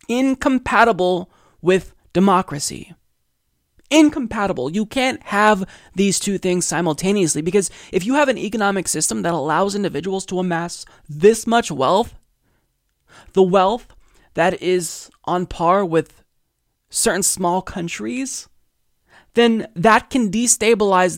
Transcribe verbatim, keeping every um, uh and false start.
incompatible with democracy. Incompatible. You can't have these two things simultaneously, because if you have an economic system that allows individuals to amass this much wealth, the wealth that is on par with certain small countries, then that can destabilize